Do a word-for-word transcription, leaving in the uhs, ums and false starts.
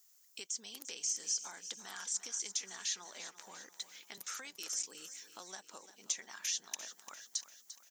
Its main bases are Damascus International Airport and previously Aleppo International Airport.